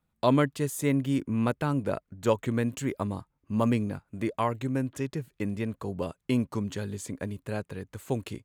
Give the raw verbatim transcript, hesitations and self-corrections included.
ꯑꯃꯔꯇ꯭ꯌ ꯁꯦꯟꯒꯤ ꯃꯇꯥꯡꯗ ꯗꯣꯀꯨꯃꯦꯟꯇꯔꯤ ꯑꯃ ꯃꯃꯤꯡꯅ ꯗꯤ ꯑꯥꯔꯒꯨꯃꯦꯟꯇꯦꯇꯤꯚ ꯏꯟꯗꯤꯌꯟ ꯀꯧꯕ ꯏꯪ ꯀꯨꯝꯖꯥ ꯂꯤꯁꯤꯡ ꯑꯅꯤ ꯇꯔꯥꯇꯔꯦꯠꯇ ꯐꯣꯡꯈꯤ꯫